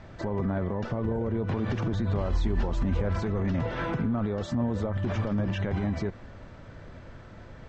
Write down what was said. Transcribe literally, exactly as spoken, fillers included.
Slobodna Evropa govori o političkoj situaciji u Bosni i Hercegovini. Ima li osnovu zaključka američke agencije?